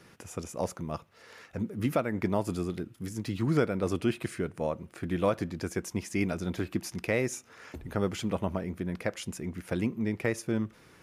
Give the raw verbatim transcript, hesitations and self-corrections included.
das hat das ausgemacht. Ähm, wie war denn genauso, so, wie sind die User denn da so durchgeführt worden? Für die Leute, die das jetzt nicht sehen. Also natürlich gibt es einen Case, den können wir bestimmt auch nochmal irgendwie in den Captions irgendwie verlinken, den Case-Film.